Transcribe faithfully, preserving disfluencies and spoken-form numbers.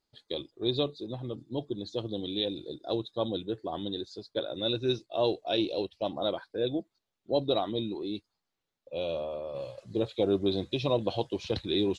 ريزلتس ان احنا ممكن نستخدم اللي هي الاوت كام اللي بيطلع من الاستاتيكال اناليسيز او اي اوت كام انا بحتاجه، وابدا اعمل له ايه جرافيكال ريبريزنتيشن، ابدا احطه بشكل ايه